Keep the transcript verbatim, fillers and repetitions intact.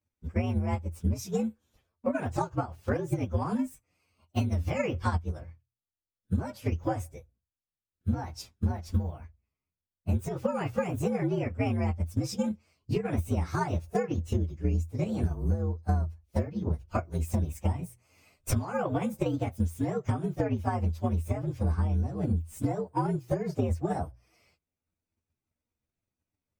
Grand Rapids, Michigan, we're going to talk about frozen iguanas and the very popular, much requested, much, much more. And so for my friends in or near Grand Rapids, Michigan, you're going to see a high of thirty-two degrees today and a low of thirty with partly sunny skies. Tomorrow, Wednesday, you got some snow coming, thirty-five and twenty-seven for the high and low, and snow on Thursday as well.